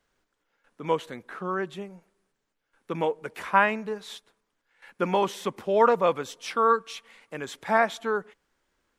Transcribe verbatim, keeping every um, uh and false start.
the most encouraging, the, mo- the kindest, the most supportive of his church and his pastor.